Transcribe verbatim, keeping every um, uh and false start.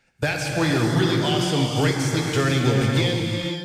That's where your really awesome, great sleep journey will begin.